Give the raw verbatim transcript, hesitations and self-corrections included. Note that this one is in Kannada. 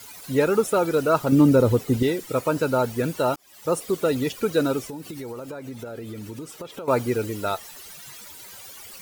ಎರಡು ಸಾವಿರದ ಹನ್ನೊಂದರ ಹೊತ್ತಿಗೆ ಪ್ರಪಂಚದಾದ್ಯಂತ ಪ್ರಸ್ತುತ ಎಷ್ಟು ಜನರು ಸೋಂಕಿಗೆ ಒಳಗಾಗಿದ್ದಾರೆ ಎಂಬುದು ಸ್ಪಷ್ಟವಾಗಿರಲಿಲ್ಲ.